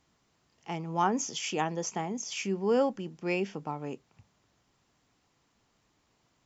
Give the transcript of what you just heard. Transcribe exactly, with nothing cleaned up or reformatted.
And once she understands, she will be brave about it.